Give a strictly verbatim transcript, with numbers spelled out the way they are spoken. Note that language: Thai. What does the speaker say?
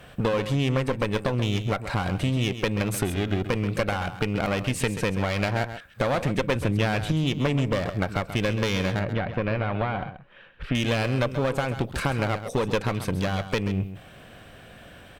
โดยที่ไม่จำเป็นจะต้องมีหลักฐานที่เป็นหนังสือหรือเป็นกระดาษเป็นอะไรที่เซ็นๆไว้นะฮะแต่ว่าถึงจะเป็นสัญญาที่ไม่มีแบบนะครับฟรีแลนซ์เมย์นะฮะอยากจะแนะนำว่าฟรีแลนซ์และผู้ว่าจ้างทุกท่านนะครับควรจะทำสัญญาเป็น